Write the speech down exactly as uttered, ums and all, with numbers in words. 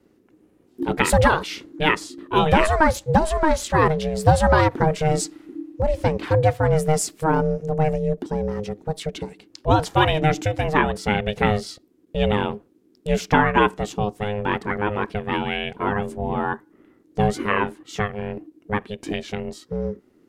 Okay. So Josh, yes. Oh, those yeah. are my those are my strategies. Those are my approaches. What do you think? How different is this from the way that you play Magic? What's your take? Well, it's funny. There's two things I would say because, you know, you started off this whole thing by talking about Machiavelli, Art of War. Those have certain reputations. Mm.